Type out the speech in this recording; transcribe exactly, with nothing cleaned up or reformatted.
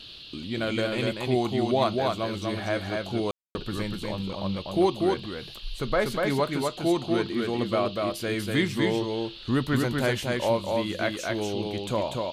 you know, learn any chord you want, as long as you have the chord represented on on the chord grid. So basically, what this chord grid is all about, it's a visual representation of the actual guitar.